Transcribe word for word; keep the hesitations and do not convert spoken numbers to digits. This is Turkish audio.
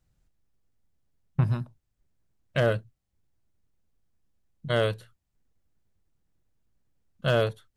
Hı hı. Evet. Evet. Evet.